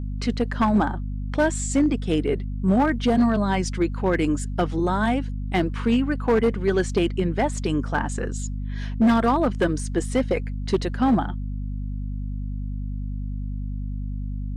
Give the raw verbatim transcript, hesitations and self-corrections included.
to Tacoma, plus syndicated, more generalized recordings of live and pre-recorded real estate investing classes, not all of them specific to Tacoma.